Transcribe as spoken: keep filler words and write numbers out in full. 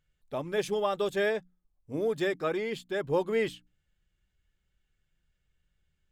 તમને શું વાંધો છે? હું જે કરીશ તે ભોગવીશ.